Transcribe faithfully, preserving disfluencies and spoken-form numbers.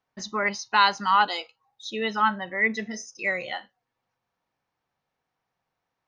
were spasmodic; she was on the verge of hysteria.